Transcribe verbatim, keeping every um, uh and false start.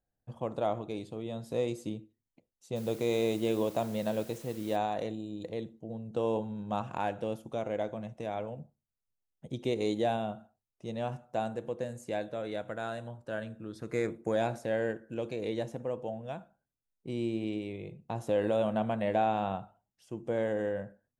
Mejor trabajo que hizo Beyoncé y sí, siento que llegó también a lo que sería el, el punto más alto de su carrera con este álbum y que ella tiene bastante potencial todavía para demostrar incluso que puede hacer lo que ella se proponga y hacerlo de una manera súper